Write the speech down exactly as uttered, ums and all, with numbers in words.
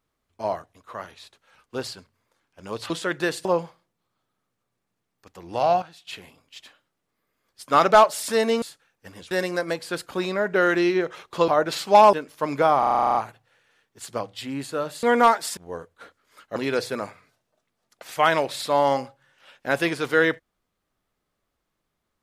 are in Christ. Listen, I know it's close or distal, but the law has changed. It's not about sinning and his sinning that makes us clean or dirty or hard to swallow from God. It's about Jesus or not work. Or lead us in a final song, and I think it's a very